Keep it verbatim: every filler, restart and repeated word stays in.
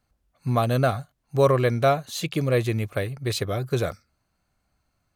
मानोना बरलेण्डआ सिक्किम रायजोनिफ्राय बेसेबा गोजान।